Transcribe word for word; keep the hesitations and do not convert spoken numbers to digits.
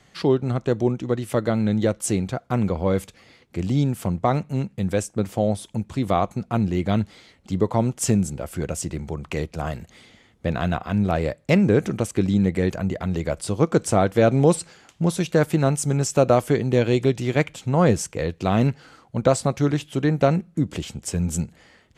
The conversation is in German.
Schulden hat der Bund über die vergangenen Jahrzehnte angehäuft, geliehen von Banken, Investmentfonds und privaten Anlegern. Die bekommen Zinsen dafür, dass sie dem Bund Geld leihen. Wenn eine Anleihe endet und das geliehene Geld an die Anleger zurückgezahlt werden muss, muss sich der Finanzminister dafür in der Regel direkt neues Geld leihen und das natürlich zu den dann üblichen Zinsen.